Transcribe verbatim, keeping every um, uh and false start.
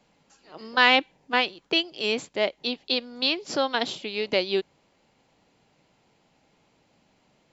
my my thing is that if it means so much to you that you